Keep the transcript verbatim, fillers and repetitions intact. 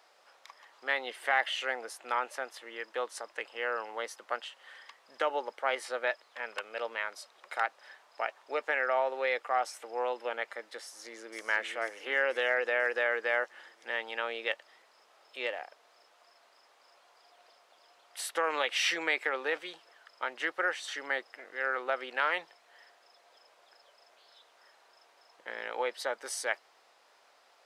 manufacturing this nonsense where you build something here and waste a bunch, double the price of it, and the middleman's cut by whipping it all the way across the world when it could just as easily be manufactured here, there, there, there, there, and then, you know, you get, you get a storm like Shoemaker-Levy on Jupiter, Shoemaker-Levy nine, and it wipes out this sec